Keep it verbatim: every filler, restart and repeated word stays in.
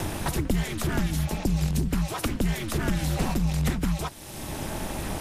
Watch the game change. Watch the game change.